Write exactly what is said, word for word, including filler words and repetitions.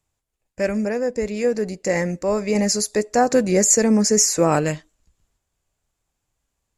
Per un breve periodo di tempo viene sospettato di essere omosessuale.